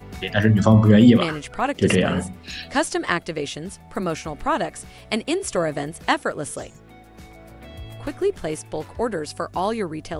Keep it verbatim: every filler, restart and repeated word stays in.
但是女方不愿意嘛， manage product 就这样。Custom activations, promotional products, and in-store events effortlessly. Quickly place bulk orders for all your retail